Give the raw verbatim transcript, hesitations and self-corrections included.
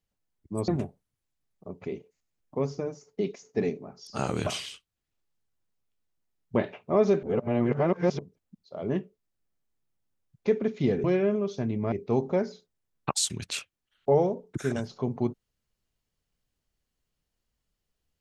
Nos vemos. Ok. Cosas extremas. A ver. Va. Bueno, vamos a ver. Bueno, mi hermano, ¿sale? ¿Qué prefieres? ¿Mueren los animales que tocas? Ah, su mecha. ¿O que las computadoras